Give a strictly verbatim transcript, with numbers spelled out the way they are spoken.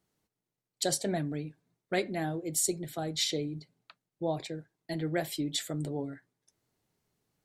Just a memory. Right now it signified shade, water, and a refuge from the war.